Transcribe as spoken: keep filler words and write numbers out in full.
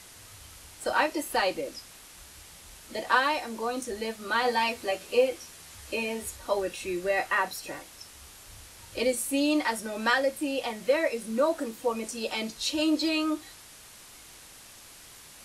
So I've decided that I am going to live my life like it is poetry, where abstract. It is seen as normality and there is no conformity, and changing